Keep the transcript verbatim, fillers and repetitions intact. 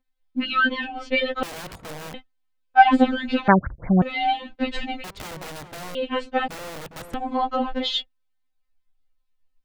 میان روزبه قرارت خونه فرزانه که بتونی میتونه این از بعد اون موقع بشه